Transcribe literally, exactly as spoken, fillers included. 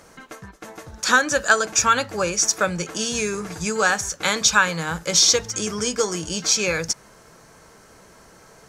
Tons of electronic waste from the E U, U S, and China is shipped illegally each year